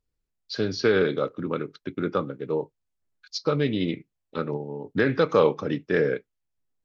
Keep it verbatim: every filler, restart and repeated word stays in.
先生が車で送ってくれたんだけど、二日目に、あの、レンタカーを借りて、